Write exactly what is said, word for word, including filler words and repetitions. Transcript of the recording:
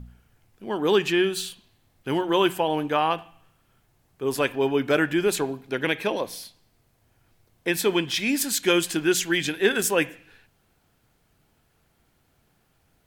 They weren't really Jews. They weren't really following God. But it was like, well, we better do this or they're going to kill us. And so when Jesus goes to this region, it is like